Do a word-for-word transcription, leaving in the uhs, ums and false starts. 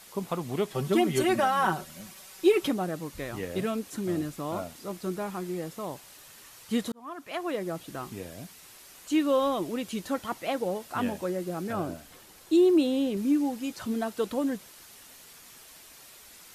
그럼 바로 무력 전쟁으로 이어진다. 제가 이렇게 말해볼게요. 예. 이런 측면에서 어, 어. 좀 전달하기 위해서 디지털 통화를 빼고 얘기합시다. 예. 지금 우리 디지털 다 빼고 까먹고 예. 얘기하면 예. 이미 미국이 천문학적 돈을